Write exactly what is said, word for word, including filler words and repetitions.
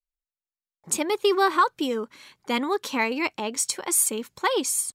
Timothy will help you. Then we'll carry your eggs to a safe place.